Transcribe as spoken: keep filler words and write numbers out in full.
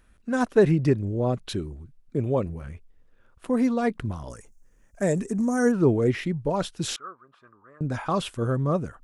Not that he didn't want to, in one way, for he liked Molly, and admired the way she bossed the servants and ran the house for her mother.